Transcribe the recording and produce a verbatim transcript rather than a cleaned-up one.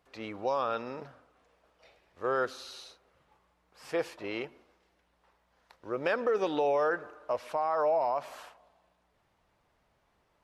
fifty-one, verse fifty, remember the Lord afar off,